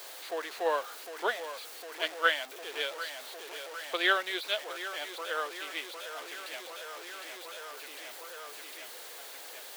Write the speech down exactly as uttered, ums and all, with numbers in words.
forty-four grand, and grand it is. For the Arrow News Network and for Arrow T V.